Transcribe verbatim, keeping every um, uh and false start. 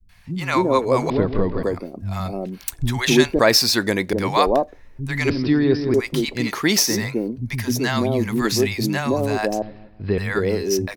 you know, you know a, a welfare program. program. Um, um, tuition, tuition prices are going to go up. up. They're going to mysteriously keep increasing because now universities know that there is